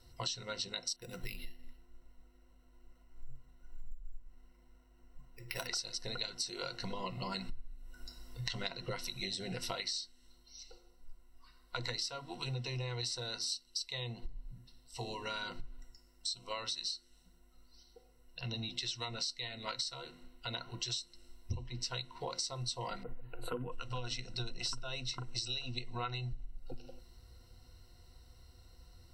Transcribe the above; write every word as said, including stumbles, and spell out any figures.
I should imagine that's going to be the case. That's going to go to uh, command line and come out of the graphic user interface. Okay, so what we're going to do now is uh, scan for uh, some viruses, and then you just run a scan like so, and that will just probably take quite some time. So what I advise you to do at this stage is leave it running